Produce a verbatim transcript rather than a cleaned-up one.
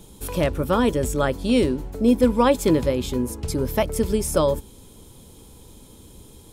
Healthcare providers like you need the right innovations to effectively solve